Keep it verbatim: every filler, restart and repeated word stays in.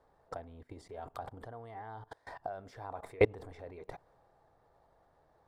تقني في سياقات متنوعة، مشارك في عدة مشاريع